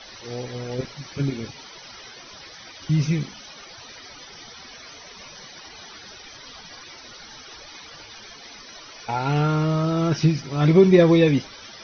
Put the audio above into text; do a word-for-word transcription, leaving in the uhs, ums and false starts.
o es peligroso. Y si ah, sí, algún día voy a visitar.